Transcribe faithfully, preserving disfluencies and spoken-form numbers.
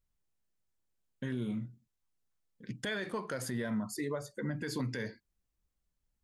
El, el té de coca se llama, sí, básicamente es un té.